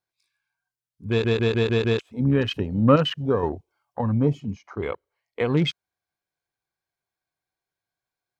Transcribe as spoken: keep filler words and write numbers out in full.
that, that, that, that, that M U S D must go on a missions trip at least